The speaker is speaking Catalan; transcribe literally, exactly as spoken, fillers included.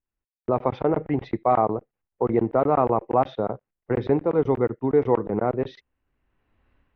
La façana principal, orientada a la plaça, presenta les obertures ordenades simètricament.